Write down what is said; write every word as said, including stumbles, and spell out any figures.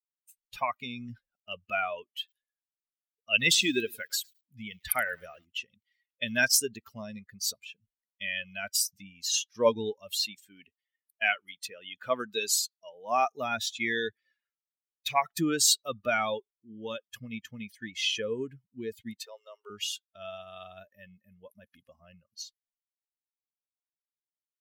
talking about an issue that affects the entire value chain, and that's the decline in consumption, and that's the struggle of seafood at retail. You covered this a lot last year. Talk to us about what twenty twenty-three showed with retail numbers uh, and, and what might be behind those.